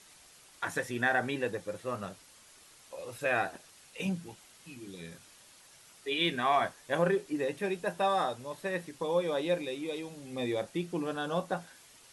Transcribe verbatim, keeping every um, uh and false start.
asesinar a miles de personas. O sea, es imposible. Sí, no, es horrible. Y de hecho ahorita estaba, no sé si fue hoy o ayer, leí ahí un medio artículo, una nota,